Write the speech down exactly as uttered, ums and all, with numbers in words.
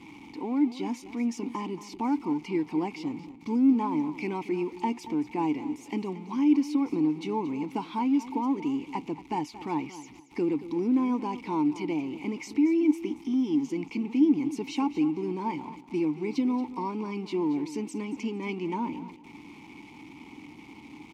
Or just bring some added sparkle to your collection. Blue Nile can offer you expert guidance and a wide assortment of jewelry of the highest quality at the best price. Go to Blue Nile dot com today and experience the ease and convenience of shopping Blue Nile, the original online jeweler since nineteen ninety-nine.